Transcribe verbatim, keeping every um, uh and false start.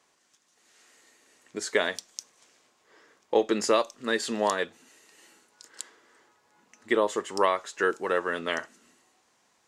This guy opens up nice and wide. Get all sorts of rocks, dirt, whatever in there.